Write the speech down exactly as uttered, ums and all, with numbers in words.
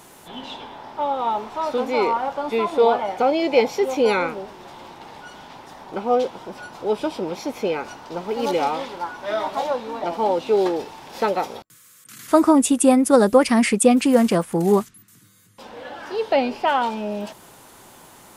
哦，书记就是说找你有点事情啊。然后我说什么事情啊？然后一聊，然后就上岗了。封控期间做了多长时间志愿者服务？基本上